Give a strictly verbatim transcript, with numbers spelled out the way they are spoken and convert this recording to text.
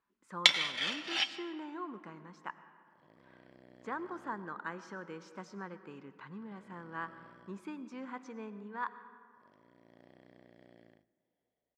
創業よんじゅっしゅうねんを迎えました。ジャンボさんの愛称で親しまれている谷村さんはにせんじゅうはちねんには